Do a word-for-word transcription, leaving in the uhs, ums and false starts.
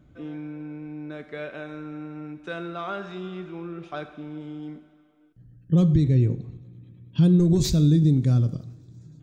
إنك أنت العزيز الحكيم. ربي قيو هنوغو سلدين قالبا